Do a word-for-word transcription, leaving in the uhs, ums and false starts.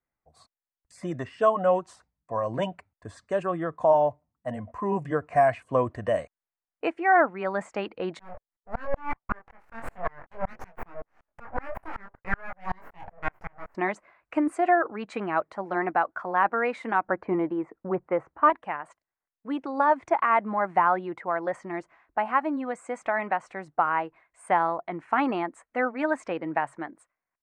See the show notes for a link to schedule your call and improve your cash flow today. If you're a real estate agent, listeners, consider reaching out to learn about collaboration opportunities with this podcast. We'd love to add more value to our listeners by having you assist our investors buy, sell, and finance their real estate investments.